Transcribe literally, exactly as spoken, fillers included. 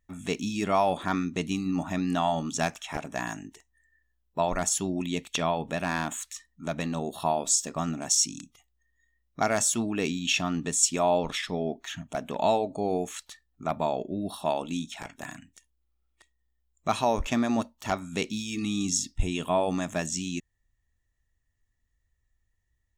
وی را هم بدین مهم نامزد کردند. با رسول یک جا برفت و به نوخاستگان رسید و رسول ایشان بسیار شکر و دعا گفت و با او خالی کردند. و حاکم مطوعی نیز پیغام وزیر